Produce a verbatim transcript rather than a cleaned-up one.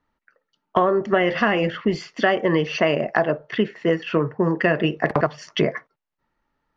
Ond mae rhai rhwystrau yn eu lle ar y priffydd rhwng Hwngari ac Awstria.